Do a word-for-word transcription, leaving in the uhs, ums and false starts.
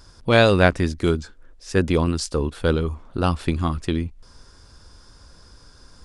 "Well, that is good," said the honest old fellow, laughing heartily.